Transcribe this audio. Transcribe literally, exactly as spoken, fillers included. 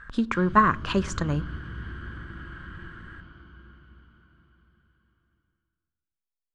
He drew back hastily.